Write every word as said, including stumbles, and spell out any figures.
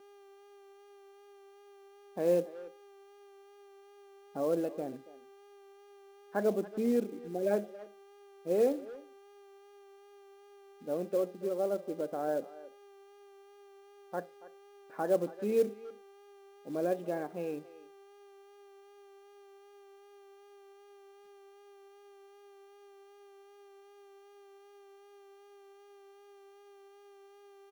حلو، هقول لك انا حاجه بتطير ملهاش ايه. لو انت قلت دي غلط يبقى تعال. حاجه بتطير وملهاش جناحين.